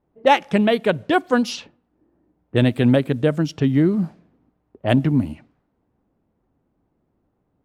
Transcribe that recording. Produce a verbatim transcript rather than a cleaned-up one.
that can make a difference, then it can make a difference to you and to me.